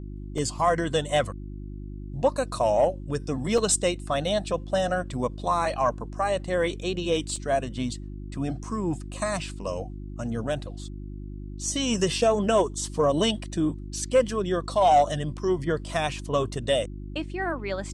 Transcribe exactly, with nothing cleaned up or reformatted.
is harder than ever. Book a call with the Real Estate Financial Planner to apply our proprietary eighty-eight strategies to improve cash flow on your rentals. See the show notes for a link to schedule your call and improve your cash flow today. If you're a real estate